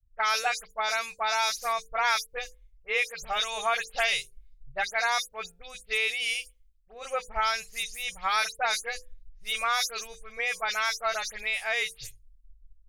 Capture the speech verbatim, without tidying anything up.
कालक परंपरा से प्राप्त एक धरोहर छै जकरा पुद्दुचेरी पूर्व फ्रांसीसी भारतक सीमाक रूप में बना क रखने अछि।